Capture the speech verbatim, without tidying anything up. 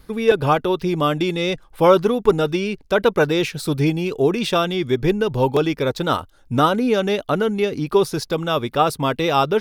પૂર્વીય ઘાટોથી માંડીને ફળદ્રુપ નદી તટપ્રદેશ સુધીની ઓડિશાની વિભિન્ન ભૌગોલિક રચના નાની અને અનન્ય ઇકોસિસ્ટમના વિકાસ માટે આદર્શ